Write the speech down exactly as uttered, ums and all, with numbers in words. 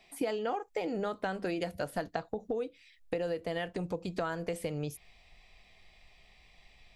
Hacia el norte, no tanto ir hasta Salta, Jujuy, pero detenerte un poquito antes en Misiones.